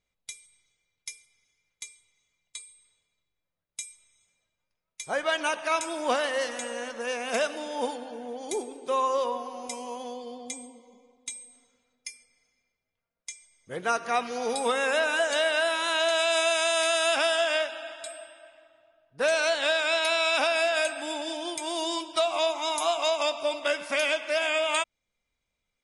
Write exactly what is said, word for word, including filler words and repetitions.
Ahí ven acá, mujer de mundo, ven acá, mujer del mundo, convéncete.